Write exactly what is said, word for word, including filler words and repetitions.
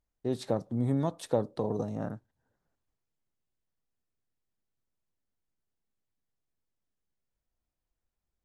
Şey çıkarttı. Mühimmat çıkarttı oradan yani.